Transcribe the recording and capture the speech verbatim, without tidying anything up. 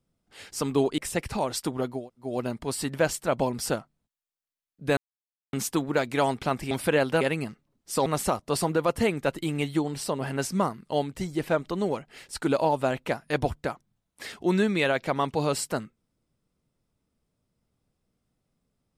som då x hektar stora gården på sydvästra Bolmsö. Den stora granplanteringen föräldraringen som har satt och som det var tänkt att Inger Jonsson och hennes man om tio till femton år skulle avverka är borta. Och numera kan man på hösten